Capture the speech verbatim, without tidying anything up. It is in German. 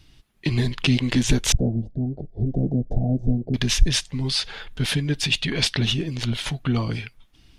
In entgegengesetzter Richtung, hinter der Talsenke des Isthmus, befindet sich die östliche Insel Fugloy.